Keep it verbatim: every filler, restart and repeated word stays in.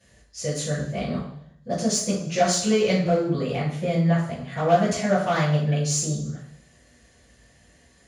said Sir Nathaniel. "Let us think justly and boldly, and fear nothing, however terrifying it may seem."